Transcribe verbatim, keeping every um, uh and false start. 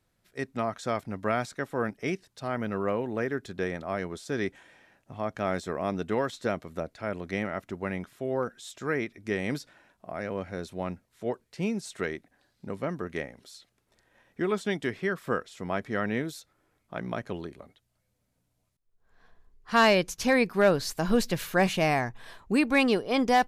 It knocks off Nebraska for an eighth time in a row later today in Iowa City. The Hawkeyes are on the doorstep of that title game after winning four straight games. Iowa has won fourteen straight November games. You're listening to Here First from I P R News. I'm Michael Leland. Hi, it's Terry Gross, the host of Fresh Air. We bring you in-depth